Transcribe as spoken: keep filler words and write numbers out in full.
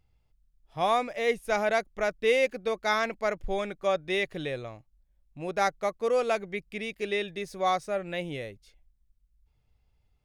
हम एहि सहरक प्रत्येक दोकान पर फोन कऽ देख लेलहुँ मुदा ककरो लग बिक्रीक लेल डिशवॉशर नहि अछि।